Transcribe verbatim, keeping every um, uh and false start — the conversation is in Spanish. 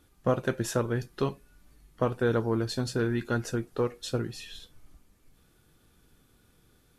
Parte a pesar de esto, parte de la población se dedica al sector servicios.